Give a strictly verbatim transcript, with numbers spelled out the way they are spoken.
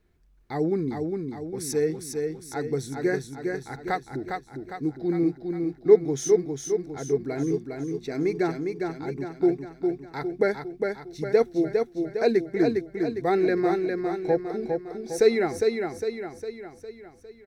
awuni, ose, agbezuge, akakpo, nukunu, logosu, adoblani, jamiga, adukpo, akpe, dzideƒo, elikpli, banlema, kɔpu, seyram.